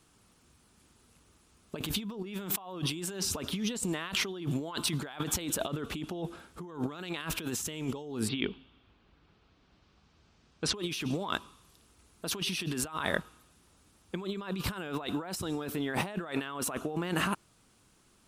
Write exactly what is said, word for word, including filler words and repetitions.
Like, if you believe and follow Jesus, like, you just naturally want to gravitate to other people who are running after the same goal as you. That's what you should want. That's what you should desire. And what you might be kind of like wrestling with in your head right now is like, well, man, how,